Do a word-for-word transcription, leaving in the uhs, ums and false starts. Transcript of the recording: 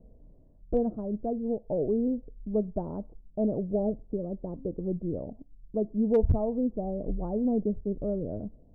But in hindsight, you will always look back and it won't feel like that big of a deal. Like, you will probably say, why didn't I just leave earlier?